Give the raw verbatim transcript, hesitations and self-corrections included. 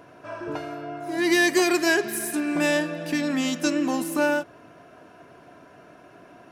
егер де түсіме келмейтін болса